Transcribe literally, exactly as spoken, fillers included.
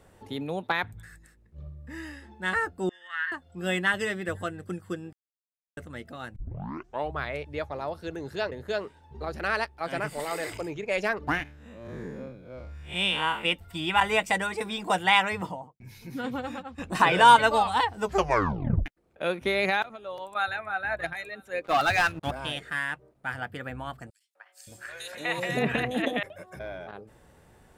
ทีมนู้นแป๊บน่ากลัวเงยหน้าขึ้นไปมีแต่คนคุ้นๆสมัยก่อนเป้าหมายเดียวของเราก็คือหนึ่งเครื่องหนึ่งเครื่องเราชนะแล้วเราชนะของเราเนี่ยคนหนึ่งคิดไงช่างเป็ดผีมาเรียกฉันด้วยฉันวิ่งคนแรกไม่บอกหลายรอบแล้วกูเอ๊ะลูกทำไมโอเคครับฮัลโหลมาแล้วมาแล้วเดี๋ยวให้เล่นเซอร์ก่อนแล้วกันโอเคครับไปรับพี่เราไปมอบกัน